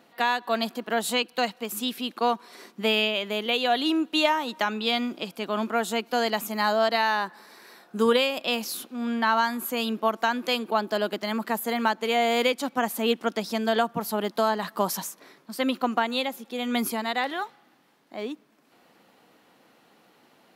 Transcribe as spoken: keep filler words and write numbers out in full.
acá con este proyecto específico de, de Ley Olimpia y también este, con un proyecto de la senadora Duré, es un avance importante en cuanto a lo que tenemos que hacer en materia de derechos para seguir protegiéndolos por sobre todas las cosas. No sé, mis compañeras, si quieren mencionar algo. Edith.